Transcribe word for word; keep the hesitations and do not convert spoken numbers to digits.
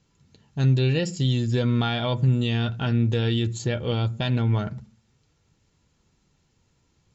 And this is my opinion, and it's a final one.